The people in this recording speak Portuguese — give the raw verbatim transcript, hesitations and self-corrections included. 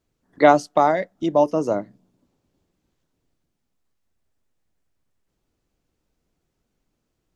Gaspar e Baltazar.